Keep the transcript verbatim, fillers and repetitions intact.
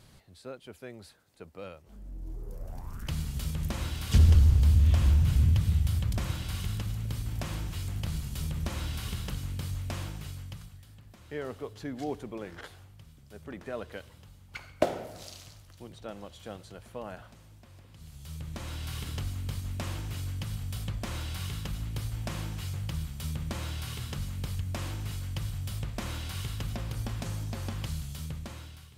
in search of things to burn. Here I've got two water balloons. They're pretty delicate. Wouldn't stand much chance in a fire.